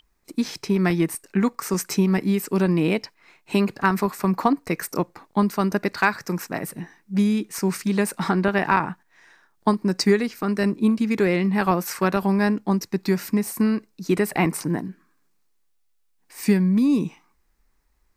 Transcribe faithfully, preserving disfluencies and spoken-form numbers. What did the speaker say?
Ich-Thema jetzt Luxusthema ist oder nicht, hängt einfach vom Kontext ab und von der Betrachtungsweise, wie so vieles andere auch. Und natürlich von den individuellen Herausforderungen und Bedürfnissen jedes Einzelnen. Für mich